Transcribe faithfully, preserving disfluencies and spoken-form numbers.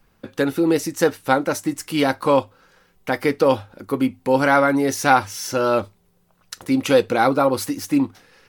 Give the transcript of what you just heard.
Ten film je síce fantastický ako takéto akoby pohrávanie sa s tým, čo je pravda, alebo s tým,